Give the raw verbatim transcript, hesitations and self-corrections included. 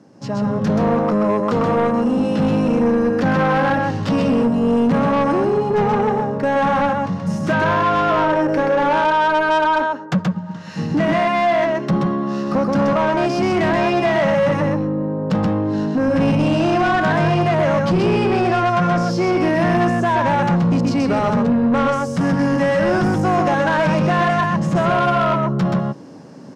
ちゃんとここにいるから君の今が伝わるからねえ言葉にしないで無理に言わないでよ君の仕草が一番まっすぐで嘘がないからそう